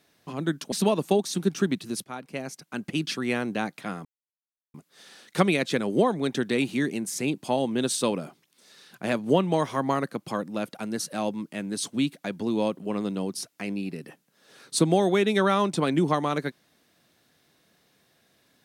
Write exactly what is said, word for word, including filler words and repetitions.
one hundred twenty. So all the folks who contribute to this podcast on patreon dot com. Coming at you on a warm winter day here in Saint Paul, Minnesota. I have one more harmonica part left on this album, and this week I blew out one of the notes I needed. So more waiting around to my new harmonica